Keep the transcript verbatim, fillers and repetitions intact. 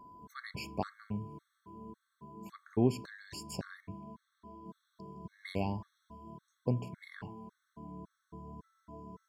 von Entspannung, von Losgelöstsein, mehr und mehr.